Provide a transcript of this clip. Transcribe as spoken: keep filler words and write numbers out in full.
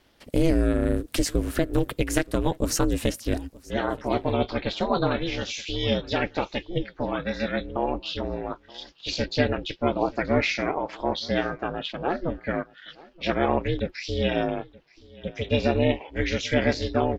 Et euh, qu'est-ce que vous faites donc exactement au sein du festival? Bien, pour répondre à votre question, moi dans la vie je suis directeur technique pour euh, des événements qui, ont, qui se tiennent un petit peu à droite à gauche euh, en France et à l'international. Donc euh, j'avais envie depuis, euh, depuis des années, vu que je suis résident